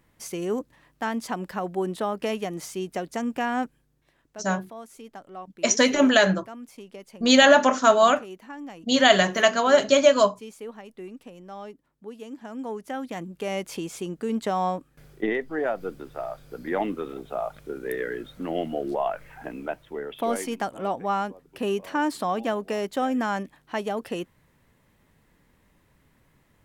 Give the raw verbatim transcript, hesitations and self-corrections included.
少，但尋求援助嘅人士就增加。不過科斯特洛表示，今次嘅情況其他危機，至少喺短期內會影響澳洲人嘅慈善捐助。科斯特洛話：其他所有嘅災難係有其